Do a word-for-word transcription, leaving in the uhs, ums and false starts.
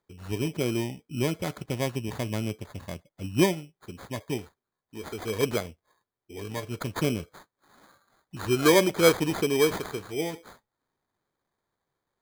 דברים כאלו, לא הייתה הכתבה הזאת בכלל מעניינת אף אחד. היום, זה נשמע טוב, יש איזה הדליין, או לומר זה קמצנת. זה לא המקרה היחידי שאני רואה שחברות